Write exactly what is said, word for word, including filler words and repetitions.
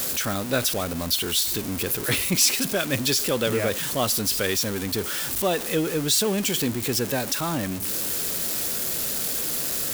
Trout. That's why the Munsters didn't get the ratings, because Batman just killed everybody, yeah. Lost in Space and everything too. But it, it was so interesting because at that time,